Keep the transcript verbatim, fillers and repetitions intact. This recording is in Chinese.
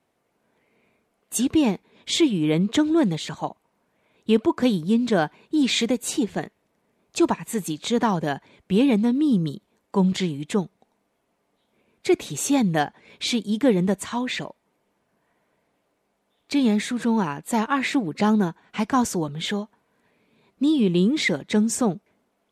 即便是与人争论的时候，也不可以因着一时的气愤，就把自己知道的别人的秘密公之于众。这体现的是一个人的操守。箴言书中啊，在二十五章呢，还告诉我们说，你与邻舍争讼，